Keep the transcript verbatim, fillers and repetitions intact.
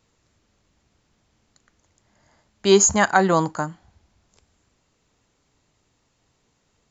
песня аленка